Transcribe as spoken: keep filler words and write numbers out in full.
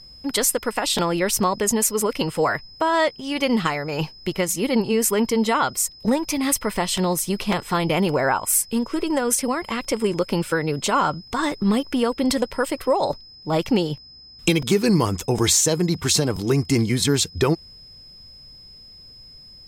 Just the professional your small business was looking for. But you didn't hire me because you didn't use LinkedIn Jobs. LinkedIn has professionals you can't find anywhere else, including those who aren't actively looking for a new job, but might be open to the perfect role, like me. In a given month, over seventy percent of LinkedIn users don't.